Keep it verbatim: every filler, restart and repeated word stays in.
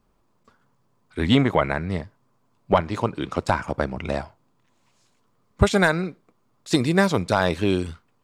หรือยิ่งไปกว่านั้นเนี่ยวันที่คนอื่นเขาจากเราไปหมดแล้วเพราะฉะนั้นสิ่งที่น่าสนใจคือ